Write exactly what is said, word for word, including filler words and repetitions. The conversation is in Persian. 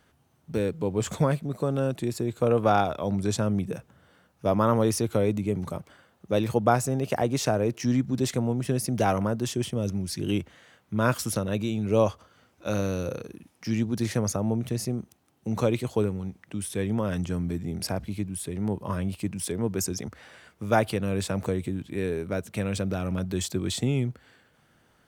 به باباش کمک میکنه توی سری کارا و آموزش هم میده و منم هم یه سری کارهای دیگه میکنم. ولی خب بحث اینه که اگه شرایط جوری بودش که ما میتونستیم درآمد داشته باشیم از موسیقی، مخصوصا اگه این راه جوری بودش که مثلا ما میتونستیم اون کاری که خودمون دوست داریم رو انجام بدیم، سبکی که دوست داریم و آهنگی که دوست داریم رو بسازیم و کنارش هم کاری که و کنارش هم درآمد داشته باشیم،